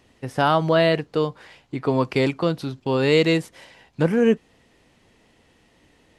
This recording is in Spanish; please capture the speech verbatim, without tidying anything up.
estaba muerto y como que él con sus poderes, no lo